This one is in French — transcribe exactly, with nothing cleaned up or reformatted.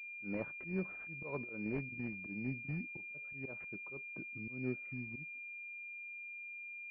Mercure subordonne l'église de Nubie au patriarche copte monophysite